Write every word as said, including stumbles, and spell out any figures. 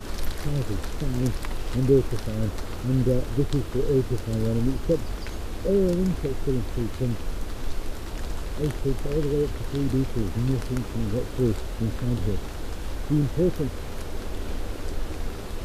private, fine, and ultra-fine, and uh, this is the ultra-fine one, and it's got all interesting treatment, eight feet all the way up to three meters, nothing can get through inside here. The important